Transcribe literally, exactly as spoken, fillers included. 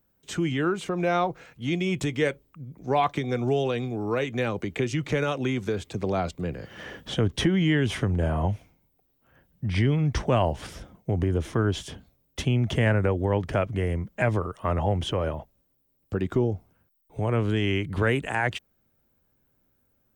two years from now, you need to get rocking and rolling right now because you cannot leave this to the last minute. So two years from now, June twelfth will be the first Team Canada World Cup game ever on home soil. Pretty cool. One of the great actions